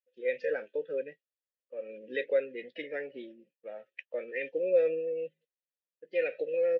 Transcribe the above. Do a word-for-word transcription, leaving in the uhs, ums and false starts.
thì em sẽ làm tốt hơn đấy. Còn liên quan đến kinh doanh thì là còn em cũng um, tất nhiên là cũng